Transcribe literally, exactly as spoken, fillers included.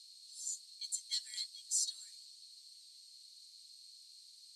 It's a never-ending story.